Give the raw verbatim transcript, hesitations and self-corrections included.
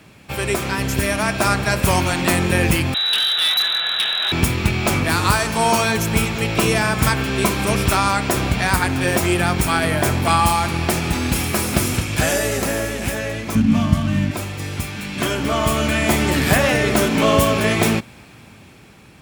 Für dich ein schwerer Tag, das Wochenende liegt. Der Alkohol spielt mit dir, macht ihn so stark, er hatte wieder freie Bahn. Hey, hey, hey, good morning, good morning, hey, good morning.